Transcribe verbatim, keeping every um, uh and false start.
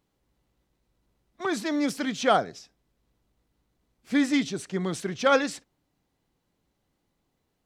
Мы с ним не встречались. Физически мы встречались